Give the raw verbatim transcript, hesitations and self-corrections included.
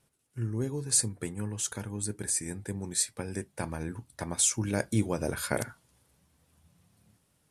Luego desempeñó los cargos de presidente municipal de Tamazula y Guadalajara.